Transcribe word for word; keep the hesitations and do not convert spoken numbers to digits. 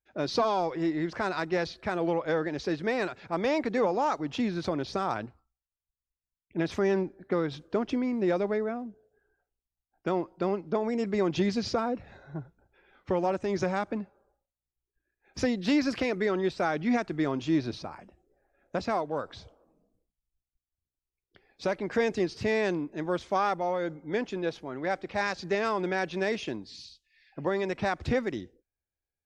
Uh, Saul, he, he was kind of, I guess, kind of a little arrogant. It says, man, a man could do a lot with Jesus on his side. And his friend goes, don't you mean the other way around? Don't, don't, don't we need to be on Jesus' side for a lot of things to happen? See, Jesus can't be on your side. You have to be on Jesus' side. That's how it works. Second Corinthians ten and verse five, I already mentioned this one. We have to cast down imaginations and bring into captivity